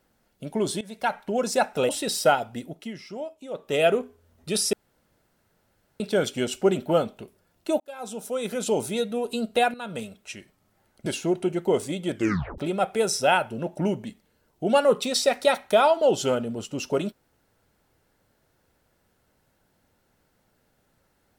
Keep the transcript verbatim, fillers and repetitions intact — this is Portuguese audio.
inclusive quatorze atletas. Não se sabe o que Jô e Otero disseram antes disso, por enquanto, que o caso foi resolvido internamente. De surto de Covid deu um clima pesado no clube. Uma notícia que acalma os ânimos dos corintianos.